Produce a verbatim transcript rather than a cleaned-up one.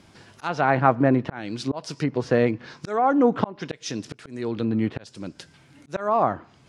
as I have many times, lots of people saying, there are no contradictions between the Old and the New Testament. There are.